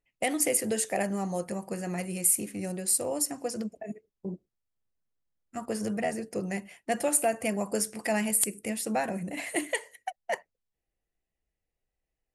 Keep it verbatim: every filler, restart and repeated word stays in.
Eu não sei se o Dois Caras numa Moto é uma coisa mais de Recife, de onde eu sou, ou se é uma coisa do Brasil todo. É uma coisa do Brasil todo, né? Na tua cidade tem alguma coisa, porque lá em Recife tem os tubarões, né?